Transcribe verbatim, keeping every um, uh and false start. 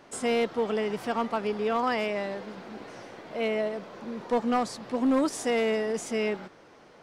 C'est pour les différents pavillons et, et pour nous, pour nous c'est